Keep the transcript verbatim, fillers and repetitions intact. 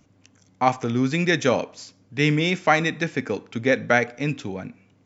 after losing their jobs they may find it difficult to get back into one